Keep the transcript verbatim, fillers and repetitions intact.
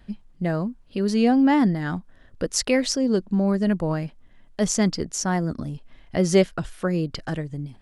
No, he was a young man now, but scarcely looked more than a boy, assented silently, as if afraid to utter the name.